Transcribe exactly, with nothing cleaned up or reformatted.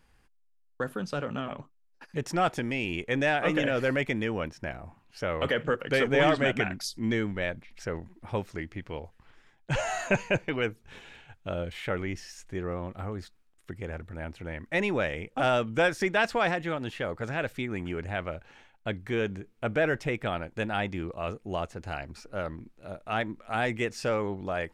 reference? I don't know. It's not to me. And that, okay. and, you know, they're making new ones now. So okay, perfect. They, so they we'll are making new Mad. So hopefully people with uh, Charlize Theron. I always forget how to pronounce her name. Anyway, uh, that, see, that's why I had you on the show, because I had a feeling you would have a a good, a better take on it than I do uh, lots of times. Um, uh, I'm I get so like